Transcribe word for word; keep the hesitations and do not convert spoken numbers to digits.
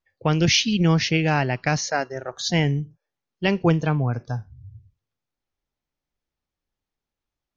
Cuando Gino llega a la casa de Roxanne, la encuentra muerta.